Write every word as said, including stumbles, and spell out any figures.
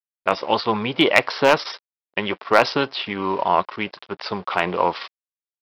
There's also MIDI access. When you press it, you are greeted with some kind of